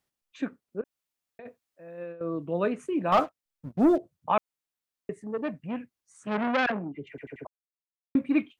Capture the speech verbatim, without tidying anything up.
çıktı. Eee, dolayısıyla bu de bir serüven empirik